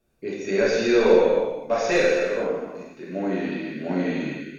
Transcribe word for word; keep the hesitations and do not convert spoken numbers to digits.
este, ha sido, va a ser, perdón, este, muy, muy